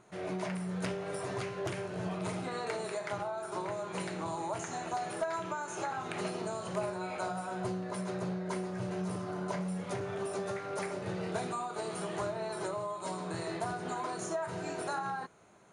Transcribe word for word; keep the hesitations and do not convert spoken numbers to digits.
Quiere viajar conmigo, hace falta más caminos para andar. Vengo desde un pueblo donde las nubes se agitan.